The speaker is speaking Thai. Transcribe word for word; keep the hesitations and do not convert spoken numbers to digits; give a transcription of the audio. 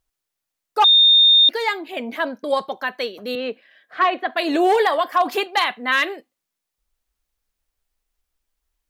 ก็ก็ยังเห็นทำตัวปกติดีใครจะไปรู้เหรอว่าเขาคิดแบบนั้น